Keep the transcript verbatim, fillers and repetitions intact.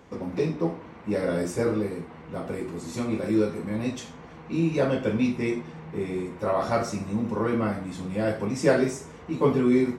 contento y agradecerle la predisposición y la ayuda que me han hecho, y ya me permite eh, trabajar sin ningún problema en mis unidades policiales y contribuir